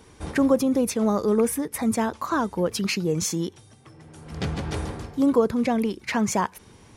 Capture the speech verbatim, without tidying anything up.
中国军队前往俄罗斯参加跨国军事演习。英国通胀率创下